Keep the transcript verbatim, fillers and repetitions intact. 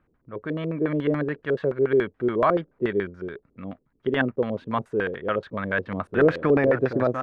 ろくにん組ゲーム実況者グループワイテルズのキリアンと申します。よろしくお願いします。よろしくお願いいたします。